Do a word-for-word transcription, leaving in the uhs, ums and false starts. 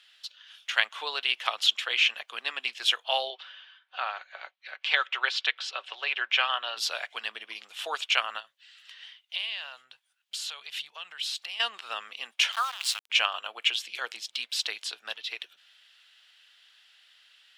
Tranquility, concentration, equanimity, these are all uh, uh, characteristics of the later jhanas, uh, equanimity being the fourth jhana. And so if you understand them in terms of jhana, which is the, are these deep states of meditative